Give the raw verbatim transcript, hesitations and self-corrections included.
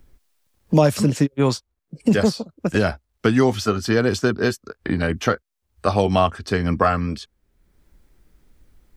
My facility, yours. Yes, yeah, but your facility, and it's the it's you know tra- the whole marketing and brand